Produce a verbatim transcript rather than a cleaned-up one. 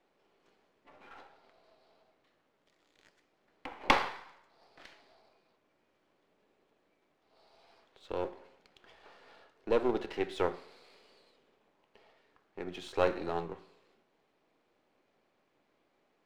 So level with the tips are maybe just slightly longer.